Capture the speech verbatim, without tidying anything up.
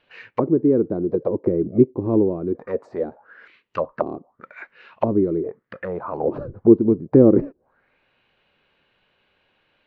Vaikka me tiedetään nyt, että okei, Mikko haluaa nyt etsiä tota, avioliitto, ei halua, mutta mut teoria.